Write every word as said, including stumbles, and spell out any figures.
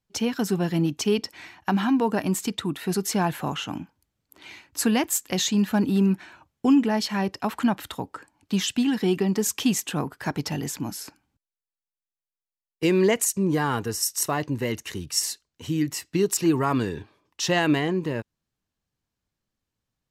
Humanitäre Souveränität am Hamburger Institut für Sozialforschung. Zuletzt erschien von ihm Ungleichheit auf Knopfdruck, die Spielregeln des Keystroke-Kapitalismus. Im letzten Jahr des Zweiten Weltkriegs hielt Beardsley Rummel, Chairman der